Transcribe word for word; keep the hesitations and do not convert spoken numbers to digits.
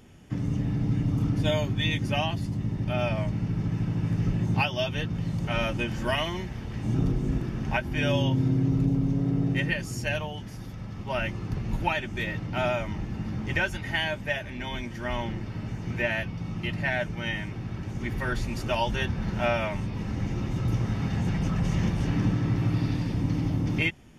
So the exhaust, uh, I love it. Uh, the drone, I feel it has settled like quite a bit. Um, it doesn't have that annoying drone that it had when we first installed it. Um, it